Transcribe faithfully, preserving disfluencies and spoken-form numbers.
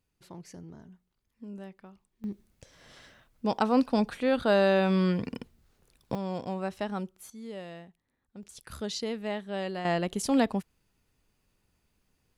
fonctionne mal. D'accord. Mm. Bon, avant de conclure, euh, on, on va faire un petit, euh, un petit crochet vers euh, la, la question de la confiance.